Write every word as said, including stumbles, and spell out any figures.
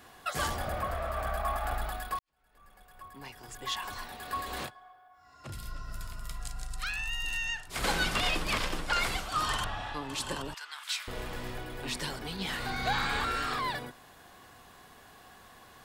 Майкл сбежал. Он ждал эту ночь. Ждал меня.